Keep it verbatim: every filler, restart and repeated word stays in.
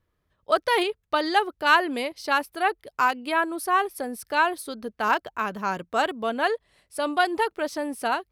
ओतहि, पल्लव कालमे शास्त्रक आज्ञानुसार संस्कार शुद्धताक आधार पर बनल सम्बन्धक प्रशंसा